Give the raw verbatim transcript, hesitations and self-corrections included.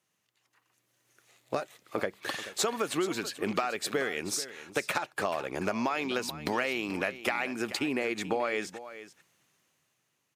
What? Okay. Some of it's rooted in bad experience, the catcalling and the mindless braying that gangs of teenage boys